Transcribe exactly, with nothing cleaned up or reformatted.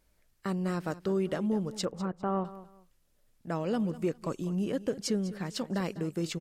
Anna và tôi đã mua một chậu hoa to. Đó là một việc có ý nghĩa tượng trưng khá trọng đại đối với chúng